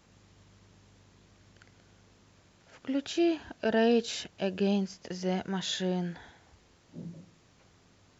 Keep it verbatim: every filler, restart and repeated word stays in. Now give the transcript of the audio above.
включи рейдж эгейнст зе машин